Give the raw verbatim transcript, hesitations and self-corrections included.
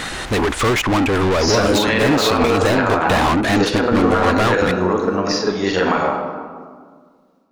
They would first wonder who I was, then see me, then look down and think no more about me.